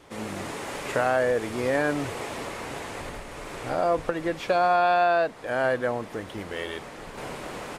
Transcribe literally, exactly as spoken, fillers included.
Try it again. Oh, pretty good shot. I don't think he made it.